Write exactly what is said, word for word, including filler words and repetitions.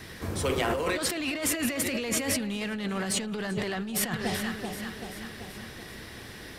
soñadores. Los feligreses de esta iglesia se unieron en oración durante la misa.